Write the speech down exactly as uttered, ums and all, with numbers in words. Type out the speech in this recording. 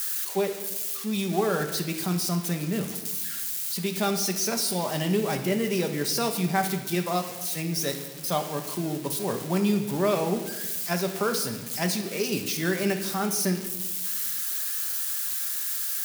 quit who you were to become something new. To become successful and a new identity of yourself, you have to give up things that you thought were cool before. When you grow as a person, as you age, you're in a constant